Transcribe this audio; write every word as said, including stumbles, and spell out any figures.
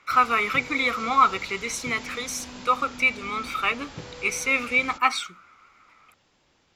Travaille régulièrement avec les dessinatrices Dorothée de Montfred et Séverine Assou.